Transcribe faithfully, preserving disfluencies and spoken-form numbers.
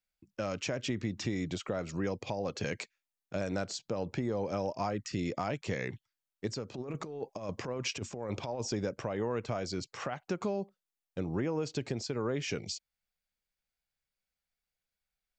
uh, ChatGPT describes Realpolitik, and that's spelled P O L I T I K. It's a political approach to foreign policy that prioritizes practical and realistic considerations.